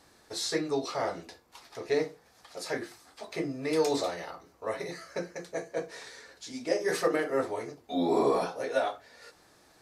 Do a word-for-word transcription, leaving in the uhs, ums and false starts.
a single hand, okay? That's how fucking nails I am, right? So you get your fermenter of wine, ooh, like that.